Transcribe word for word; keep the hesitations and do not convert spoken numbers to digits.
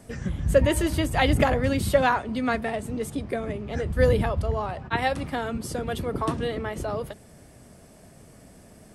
So this is just, I just got to really show out and do my best and just keep going, and it really helped a lot. I have become so much more confident in myself.